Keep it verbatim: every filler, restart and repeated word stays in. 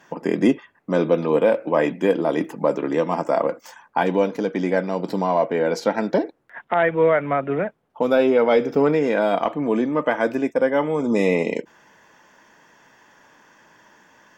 මොහොතේදී මෙල්බන් නුවර වෛද්‍ය ලලිත් බදුරුලිය මහතාව. ආයුබෝවන් කියලා පිළිගන්නවා ඔබතුමාව අපේ වැඩසටහනට. ආයුබෝවන් මාදුර. හොඳයි වෛද්‍යතුමනි, අපි මුලින්ම පැහැදිලි කරගමු මේ